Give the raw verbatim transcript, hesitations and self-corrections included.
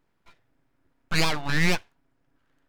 不要玩了。